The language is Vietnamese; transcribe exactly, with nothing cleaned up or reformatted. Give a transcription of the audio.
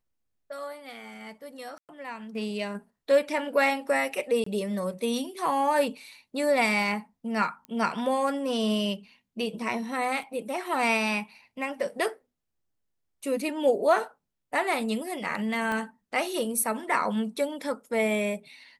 Tôi là tôi nhớ không lầm thì ờ, tôi tham quan qua các địa điểm nổi tiếng thôi, như là Ngọ Ngọ Môn nè, Điện Thái Hòa, Điện Thái Hòa, Năng Tự Đức, Chùa Thiên Mụ á. Đó là những hình ảnh ờ, tái hiện sống động chân thực về